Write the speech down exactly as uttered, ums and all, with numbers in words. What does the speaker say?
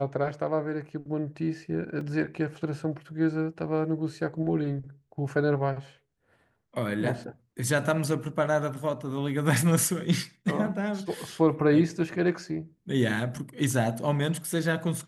Atrás estava a ver aqui uma notícia a dizer que a Federação Portuguesa estava a negociar com o Mourinho, com o Fenerbahçe. Não Olha, sei. já estamos a preparar a derrota da Liga das Nações. Já Oh, estamos. se for se for para isso, Deus queira que sim. Yeah, porque- exato, ao menos que seja a consecução